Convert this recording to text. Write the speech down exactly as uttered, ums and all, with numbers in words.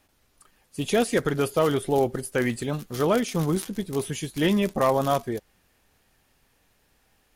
Сейчас я предоставлю слово представителям, желающим выступить в осуществлении права на ответ.